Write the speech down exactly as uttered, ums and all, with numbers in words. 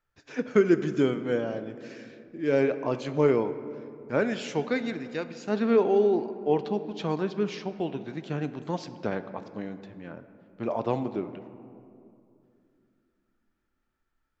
Öyle bir dövme yani. Yani acıma yok. Yani şoka girdik ya. Biz sadece böyle o ortaokul çağındayız böyle şok olduk dedik. Yani bu nasıl bir dayak atma yöntemi yani? Böyle adam mı dövülür?